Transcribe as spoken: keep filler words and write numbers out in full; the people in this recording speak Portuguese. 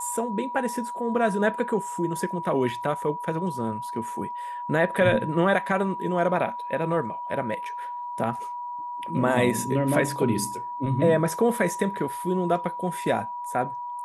são bem parecidos com o Brasil. Na época que eu fui, não sei como tá hoje, tá? Foi, faz alguns anos que eu fui. Na época era, não era caro e não era barato. Era normal, era médio, tá? Mas... Normal faz turista. Uhum. É, mas como faz tempo que eu fui, não dá pra confiar, sabe?